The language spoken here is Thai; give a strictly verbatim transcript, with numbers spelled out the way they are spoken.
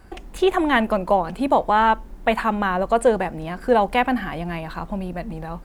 ที่ทำงานก่อนๆที่บอกว่าไปทำมาแล้วก็เจอแบบนี้คือเราแก้ปัญหายังไงอะคะพอมีแบบนี้แล้ว